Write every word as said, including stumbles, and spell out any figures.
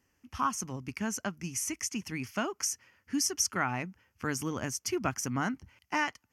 Possible because of the sixty-three folks who subscribe for as little as two bucks a month at